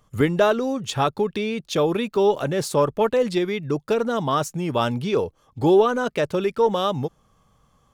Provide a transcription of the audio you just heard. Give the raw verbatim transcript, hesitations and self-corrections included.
વિન્ડાલૂ, ઝાકુટી, ચૌરિકો અને સોરપોટેલ જેવી ડુક્કરના માંસની વાનગીઓ ગોવાના કેથોલિકોમાં